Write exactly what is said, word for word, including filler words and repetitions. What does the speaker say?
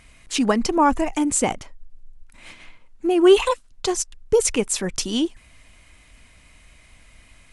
She went to Martha and said, "May we have just biscuits for tea?"